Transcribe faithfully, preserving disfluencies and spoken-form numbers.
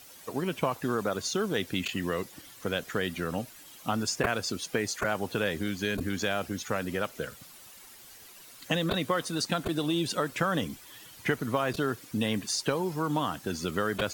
But we're going to talk to her about a survey piece she wrote for that trade journal on the status of space travel today. Who's in, who's out, who's trying to get up there. And in many parts of this country, the leaves are turning. TripAdvisor named Stowe, Vermont as the very best